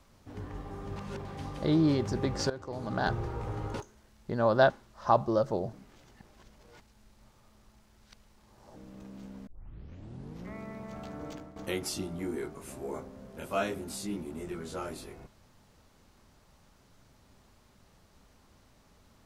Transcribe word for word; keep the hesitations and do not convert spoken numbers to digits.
Hey, it's a big circle on the map. You know what, that hub level. Ain't seen you here before. If I haven't seen you, neither has Isaac.